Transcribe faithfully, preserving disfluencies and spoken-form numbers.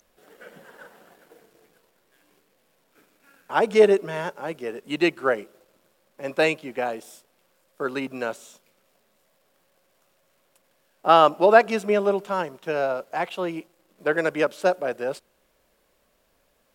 I get it, Matt. I get it. You did great. And thank you guys for leading us. Um, well, that gives me a little time to actually, they're going to be upset by this.